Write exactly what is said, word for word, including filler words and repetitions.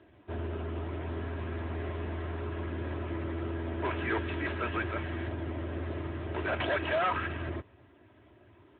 Ok, optimiste, drüber. Und der trois quarts.